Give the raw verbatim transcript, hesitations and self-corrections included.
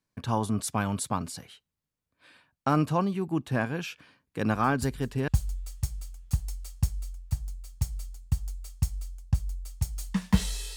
zweitausendzweiundzwanzig. António Guterres, Generalsekretär